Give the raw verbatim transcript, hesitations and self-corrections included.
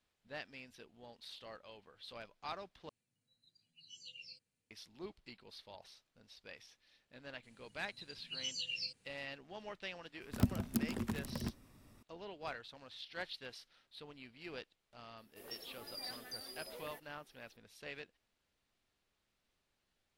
that means it won't start over. So I have autoplay loop equals false, then space. And then I can go back to the screen, and one more thing I want to do is I'm going to make this a little wider. So I'm going to stretch this so when you view it, um, it, it shows up. So I'm going to press F twelve now. It's going to ask me to save it.